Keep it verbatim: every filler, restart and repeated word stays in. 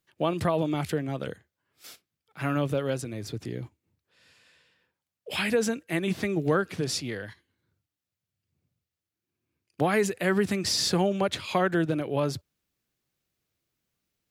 One problem after another. I don't know if that resonates with you. Why doesn't anything work this year? Why is everything so much harder than it was?